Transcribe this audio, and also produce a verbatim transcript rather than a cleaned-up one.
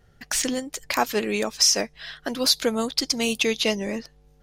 Excellent cavalry officer and was promoted major general.